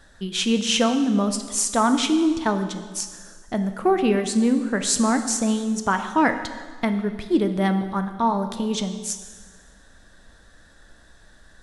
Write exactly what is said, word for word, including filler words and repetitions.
She had shown the most astonishing intelligence, and the courtiers knew her smart sayings by heart and repeated them on all occasions.